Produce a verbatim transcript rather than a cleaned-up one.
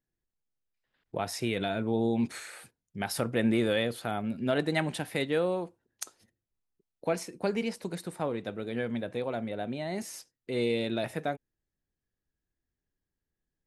O así, el álbum pf, me ha sorprendido, ¿eh? O sea, no le tenía mucha fe yo. ¿Cuál, se- cuál dirías tú que es tu favorita? Porque yo, mira, te digo la mía. La mía es eh, la de Z